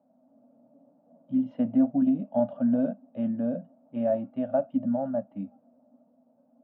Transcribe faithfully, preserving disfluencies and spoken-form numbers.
Il s'est déroulé entre le et le et a été rapidement maté.